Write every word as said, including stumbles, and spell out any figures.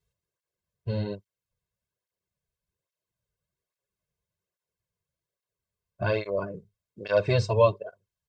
إمم. أيوه، أيوه. بيبقى في إصابات يعني.